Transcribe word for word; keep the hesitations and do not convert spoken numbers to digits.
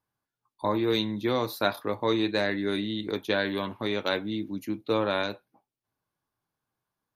آیا اینجا صخره های دریایی یا جریان های قوی وجود دارد؟